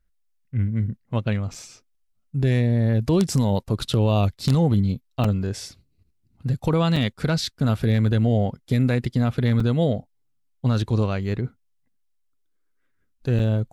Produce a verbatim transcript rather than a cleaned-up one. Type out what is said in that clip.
うんうん、わかります。で、ドイツの特徴は機能美にあるんです。で、これはね、クラシックなフレームでも、現代的なフレームでも同じことが言える。で、